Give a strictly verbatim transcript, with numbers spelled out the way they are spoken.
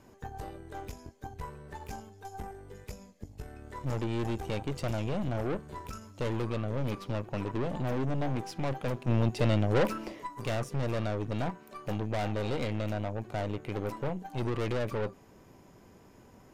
ನೋಡಿ ಈ ರೀತಿಯಾಗಿ ಚೆನ್ನಾಗಿ ನಾವು ತೆಳ್ಳಗೆ ನಾವು ಮಿಕ್ಸ್ ಮಾಡ್ಕೊಂಡಿದ್ವಿ. ನಾವು ಇದನ್ನು ಮಿಕ್ಸ್ ಮಾಡ್ಕೊಳ್ಳೋಕ್ಕಿಂತ ಮುಂಚೆನೇ ನಾವು ಗ್ಯಾಸ್ ಮೇಲೆ ನಾವು ಇದನ್ನು ಒಂದು ಬಾಣಲೆಯಲ್ಲಿ ಎಣ್ಣೆನ ನಾವು ಕಾಯಲಿಕ್ಕೆ ಇಡಬೇಕು. ಇದು ರೆಡಿ ಆಗೋ